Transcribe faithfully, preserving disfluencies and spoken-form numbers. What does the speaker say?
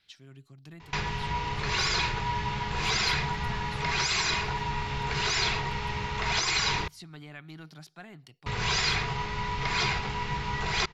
Ve lo ricorderete. In maniera meno trasparente, poi